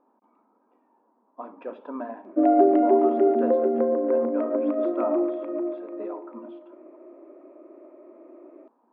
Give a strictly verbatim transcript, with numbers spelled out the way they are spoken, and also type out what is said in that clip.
I'm just a man who wanders the desert and knows the stars, said the alchemist.